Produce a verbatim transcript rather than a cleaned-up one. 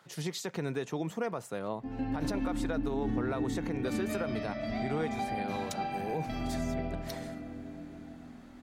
주식 시작했는데 조금 손해봤어요. 반찬값이라도 벌라고 시작했는데 쓸쓸합니다. 위로해주세요 라고 하셨습니다.